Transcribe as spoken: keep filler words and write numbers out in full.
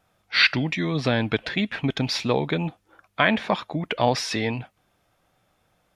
Studio seinen Betrieb mit dem Slogan „Einfach gut aussehen.